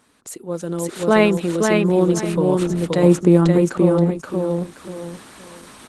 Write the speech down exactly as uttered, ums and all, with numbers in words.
It was an old flame he was in mourning for in the days beyond recall.